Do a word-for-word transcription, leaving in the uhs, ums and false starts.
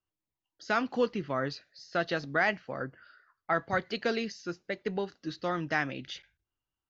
Some cultivars, such as Bradford, are particularly susceptible to storm damage.